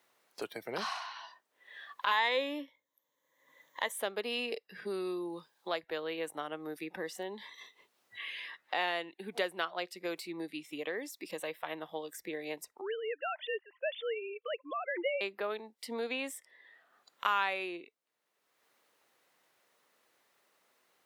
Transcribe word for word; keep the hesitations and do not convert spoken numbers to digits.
So, Tiffany? I, as somebody who, like Billy, is not a movie person and who does not like to go to movie theaters because I find the whole experience really obnoxious, especially like modern day going to movies, I